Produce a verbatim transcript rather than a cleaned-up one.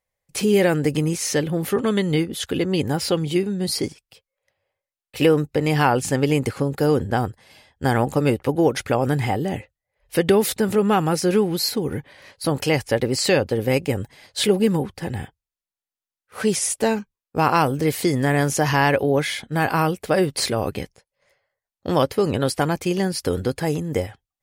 Terande gnissel hon från och med nu skulle minnas som ljuv musik. Klumpen i halsen ville inte sjunka undan när hon kom ut på gårdsplanen heller. För doften från mammas rosor som klättrade vid söderväggen slog emot henne. Schista var aldrig finare än så här års när allt var utslaget. Hon var tvungen att stanna till en stund och ta in det.